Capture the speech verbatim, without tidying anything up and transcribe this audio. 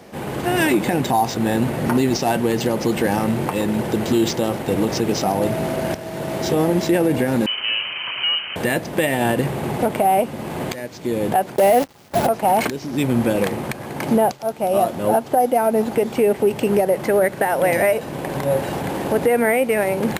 Eh, you kind of toss them in and leave it sideways or else they'll drown in the blue stuff that looks like a solid. So I'm gonna see how they're drowning. That's bad. Okay. That's good. That's good? Okay. This is even better. No, okay, uh, yeah. Nope. Upside down is good too if we can get it to work that way, right? Yes. What's M R A doing?